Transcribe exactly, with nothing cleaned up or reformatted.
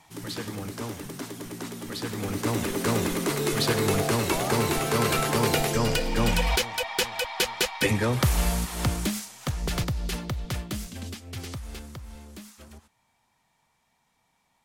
Where's everyone going? Where's everyone going? Going? Where's everyone going? Going? Going? Going? Going? Bingo.